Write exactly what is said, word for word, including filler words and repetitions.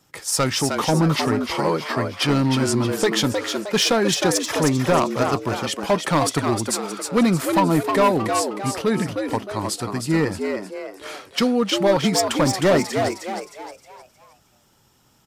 social, social commentary, commentary, poetry, journalism and fiction, the show's just cleaned up at the British Podcast Awards, winning five golds, including Podcast of the Year. George, well, he's twenty-eight.